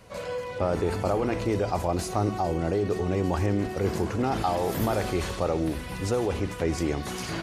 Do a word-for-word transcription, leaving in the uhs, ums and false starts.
په دې خبرونه کې د افغانستان او نړۍ د اونۍ مهم ریپورتونه او مرکه خبرو زه وحید فیضی یم